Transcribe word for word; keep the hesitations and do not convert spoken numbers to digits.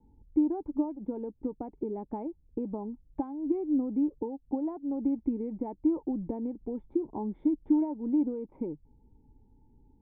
তীরথগড় জলপ্রপাত এলাকায় এবং কাঙ্গের নদী ও কোলাব নদীর তীরের জাতীয় উদ্যানের পশ্চিম অংশে চূড়াগুলি রয়েছে।